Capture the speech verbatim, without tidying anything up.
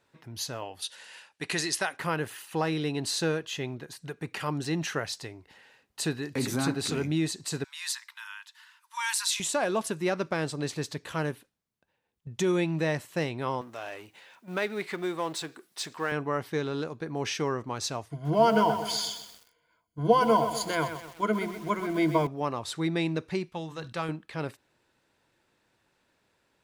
themselves, because it's that kind of flailing and searching that that becomes interesting to the to, exactly. to the sort of music to the music nerd. Whereas, as you say, a lot of the other bands on this list are kind of doing their thing, aren't they? Maybe we can move on to to ground where I feel a little bit more sure of myself. One-offs. One-offs. Now, what do we what do we mean by one-offs? We mean the people that don't kind of